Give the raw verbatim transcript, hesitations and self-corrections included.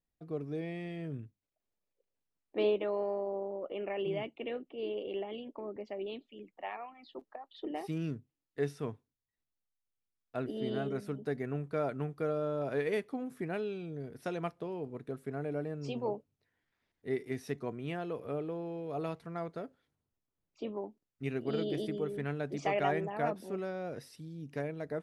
acordé. Pero en realidad Mm, creo que el alien como que se había infiltrado en su cápsula sí, eso. Al final y resulta que nunca, nunca. eh, Es como un final. Sale más todo, porque al final el sí, alien po, eh, eh, se comía a, lo- a, lo- a los astronautas. sí, po, Y recuerdo que sí, por el y, final la y, y se tipa cae en agrandaba, po. cápsula. Sí, cae en la cápsula.